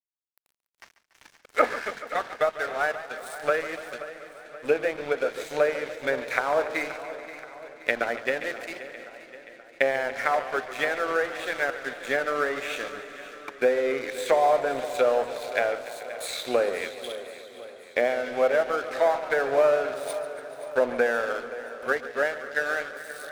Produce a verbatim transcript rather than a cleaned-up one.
Talk about their lives as slaves, living with a slave mentality and identity, and how for generation after generation they saw themselves as slaves. And whatever talk there was from their great-grandparents